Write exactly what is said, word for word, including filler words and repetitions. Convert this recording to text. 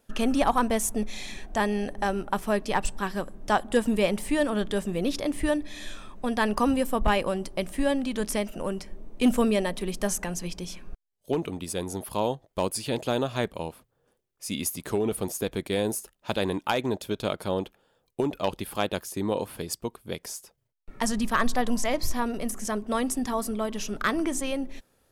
Kennen die auch am besten, dann ähm, erfolgt die Absprache, da dürfen wir entführen oder dürfen wir nicht entführen. Und dann kommen wir vorbei und entführen die Dozenten und informieren natürlich, das ist ganz wichtig. Rund um die Sensenfrau baut sich ein kleiner Hype auf. Sie ist Ikone von Step Against, hat einen eigenen Twitter-Account und auch die Freitagsdemo auf Facebook wächst. Also die Veranstaltung selbst haben insgesamt neunzehntausend Leute schon angesehen.